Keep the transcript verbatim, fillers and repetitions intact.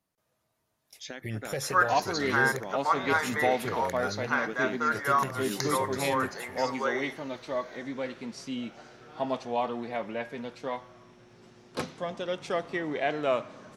Une précédente release also gets involved with the firefighting activities. It's good for him while he's away from the truck. Everybody can see how much water we have left in the truck. In front of the truck here, we added a